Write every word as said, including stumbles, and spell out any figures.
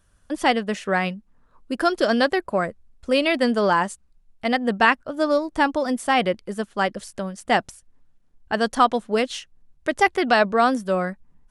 one side of the shrine, we come to another court, plainer than the last, and at the back of the little temple inside it is a flight of stone steps, at the top of which, protected by a bronze door,